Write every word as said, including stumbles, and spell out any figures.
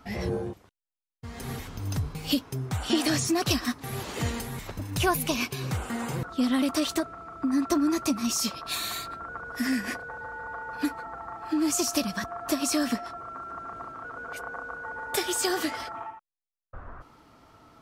い移動しなきゃ。京介、やられた人なんともなってないし、うん、無視してれば大丈夫。大丈夫。